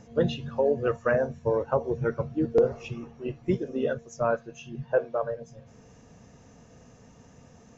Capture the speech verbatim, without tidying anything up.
When she called her friend for help with her computer, she repeatedly emphasized that she hadn't done anything.